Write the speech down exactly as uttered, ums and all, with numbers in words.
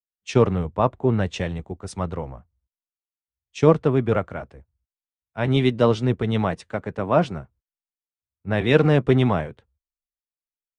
черную папку начальнику космодрома. Чертовы бюрократы. Они ведь должны понимать, как это важно. Наверное, понимают.